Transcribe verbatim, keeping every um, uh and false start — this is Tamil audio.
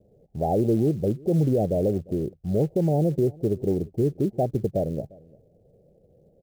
வாயிலேயே வைக்க முடியாத அளவுக்கு மோசமான டேஸ்ட் இருக்கிற ஒரு கேக்கை சாப்பிட்டு பாருங்க.